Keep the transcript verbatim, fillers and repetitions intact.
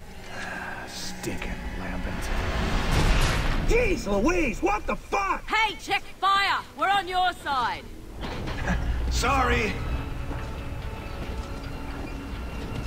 Stinking lambent. Jeez Louise, what the fuck? Hey, check fire! We're on your side. Sorry.